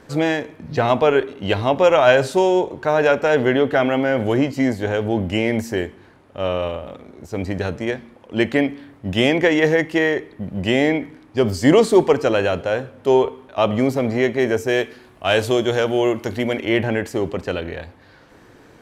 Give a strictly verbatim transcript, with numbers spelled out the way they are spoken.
इसमें जहाँ पर यहाँ पर आई एस ओ कहा जाता है वीडियो कैमरा में, वही चीज़ जो है वो गेन से समझी जाती है। लेकिन गेन का ये है कि गेन जब ज़ीरो से ऊपर चला जाता है तो आप यूँ समझिए कि जैसे आई एस ओ जो है वो तकरीबन आठ सौ से ऊपर चला गया है।